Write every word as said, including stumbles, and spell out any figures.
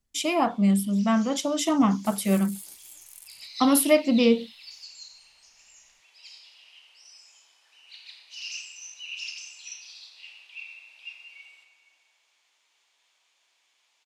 şey yapmıyorsunuz. Ben burada çalışamam atıyorum. Ama sürekli bir